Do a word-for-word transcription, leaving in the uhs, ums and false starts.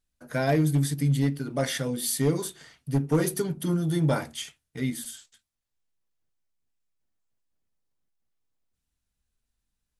lacaios, e você tem direito a baixar os seus, e depois tem um turno do embate. É isso.